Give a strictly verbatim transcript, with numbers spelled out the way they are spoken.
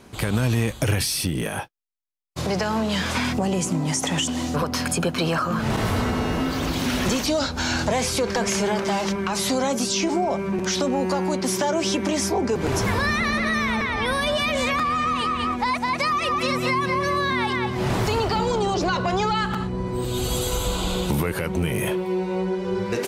канале «Россия». Беда у меня. Болезнь у меня страшная. Вот, к тебе приехала. Дитё растет, как сирота. А все ради чего? Чтобы у какой-то старухи прислугой быть. Мама, не уезжай! Останься со мной! Ты никому не нужна, поняла? Выходные. Это